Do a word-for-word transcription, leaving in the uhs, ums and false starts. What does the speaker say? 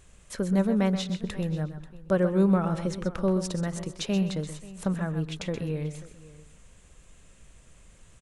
This was never mentioned between them, but a rumor of his proposed domestic changes somehow reached her ears.